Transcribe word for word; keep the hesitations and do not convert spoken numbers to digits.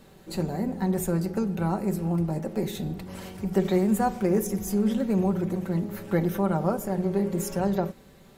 line and a surgical bra is worn by the patient. If the drains are placed, it's usually removed within twenty-four hours and will be discharged after